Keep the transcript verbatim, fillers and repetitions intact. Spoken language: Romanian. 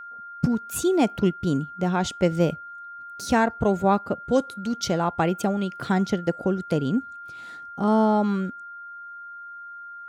puține tulpini de H P V chiar provoacă, pot duce la apariția unui cancer de col uterin. Um,